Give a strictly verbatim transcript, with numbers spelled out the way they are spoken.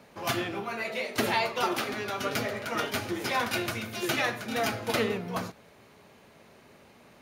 when I get tied up, even I'm a